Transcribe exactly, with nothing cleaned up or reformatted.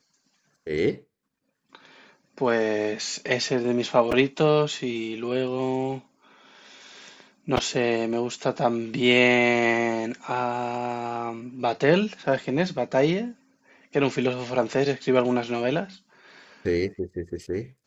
¿Eh? Pues ese es de mis favoritos y luego, no sé, me gusta también a Vatel, ¿sabes quién es? Bataille, que era un filósofo francés, escribe algunas novelas. Sí, sí, sí, sí, sí.